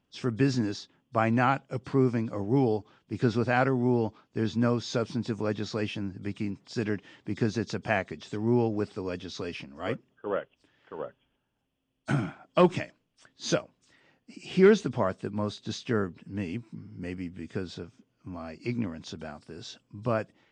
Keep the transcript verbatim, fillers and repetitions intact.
for business by not approving a rule, because without a rule, there's no substantive legislation to be considered because it's a package, the rule with the legislation, right? Correct, correct. Okay, so here's the part that most disturbed me, maybe because of my ignorance about this, but